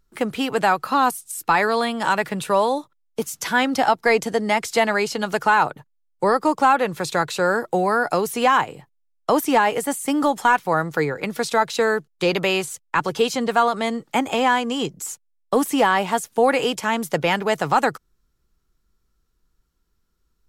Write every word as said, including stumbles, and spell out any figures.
Compete without costs spiraling out of control? It's time to upgrade to the next generation of the cloud. Oracle Cloud Infrastructure, or O C I. O C I is a single platform for your infrastructure, database, application development, and A I needs. O C I has four to eight times the bandwidth of other